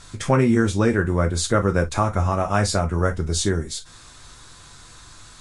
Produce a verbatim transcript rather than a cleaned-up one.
Twenty years later do I discover that Takahata Isao directed the series.